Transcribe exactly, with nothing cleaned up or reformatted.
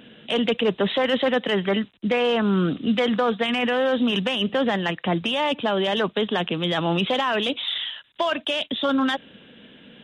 el decreto cero cero tres del, de, del dos de enero de dos mil veinte, o sea, en la alcaldía de Claudia López, la que me llamó miserable, porque son unas